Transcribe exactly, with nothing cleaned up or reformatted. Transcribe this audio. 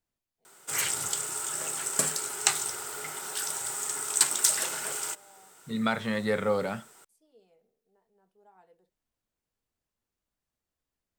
Il margine di errore? Sì, na naturale per